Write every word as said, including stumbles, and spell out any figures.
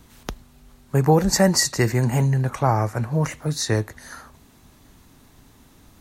Mae bod yn sensitif i anghenion y claf yn hollbwysig